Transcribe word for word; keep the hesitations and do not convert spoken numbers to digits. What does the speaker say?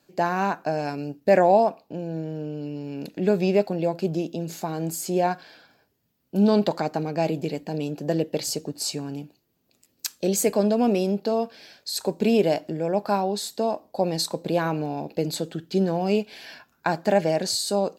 Um, però um, lo vive con gli occhi di infanzia non toccata magari direttamente dalle persecuzioni. E il secondo momento, scoprire l'Olocausto, come scopriamo, penso tutti noi, attraverso